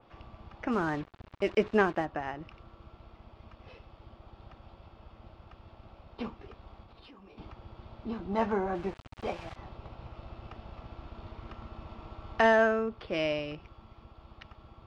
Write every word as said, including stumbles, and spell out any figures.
Come on. It, it's not that bad. Stupid human. You'll never understand. Okay.